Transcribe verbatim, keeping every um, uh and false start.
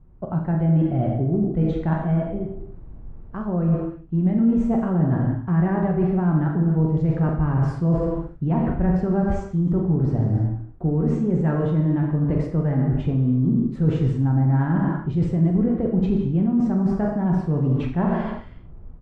akademie e u tečka e u. Ahoj, jmenuji se Alena a ráda bych vám na úvod řekla pár slov, jak pracovat s tímto kurzem. Kurz je založen na kontextovém učení, což znamená, že se nebudete učit jenom samostatná slovíčka,